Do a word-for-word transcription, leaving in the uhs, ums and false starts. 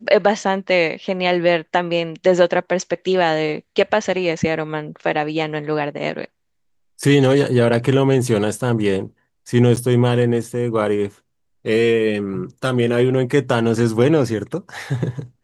es bastante genial ver también desde otra perspectiva de qué pasaría si Iron Man fuera villano en lugar de héroe. Sí, ¿no? Y, y ahora que lo mencionas también, si no estoy mal en este What If, em, también hay uno en que Thanos es bueno, ¿cierto?